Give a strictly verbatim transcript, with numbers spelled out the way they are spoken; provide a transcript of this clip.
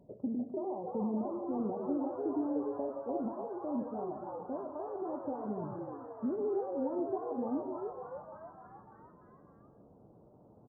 to be solved in the next one that we recognize that it has been solved. There are no problems. You have one problem.